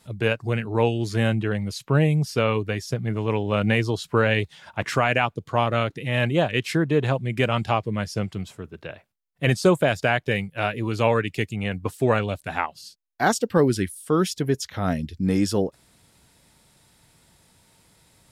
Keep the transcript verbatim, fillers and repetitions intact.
a bit when it rolls in during the spring. So they sent me the little uh, nasal spray. I tried out the product, and yeah, it sure did help me get on top of my symptoms for the day. And it's so fast acting, uh, it was already kicking in before I left the house. Astepro is a first of its kind nasal